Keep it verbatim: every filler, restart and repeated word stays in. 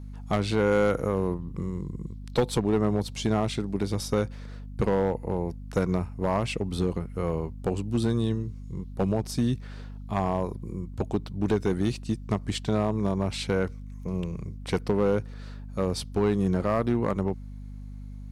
a že to, co budeme moct přinášet, bude zase pro ten váš obzor povzbuzením, pomocí, a pokud budete vy chtít, napište nám na naše chatové spojení na rádiu, anebo